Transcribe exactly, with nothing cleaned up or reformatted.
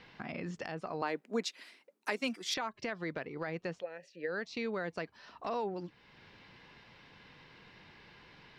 as a library, which I think shocked everybody, right? This last year or two, where it's like, oh,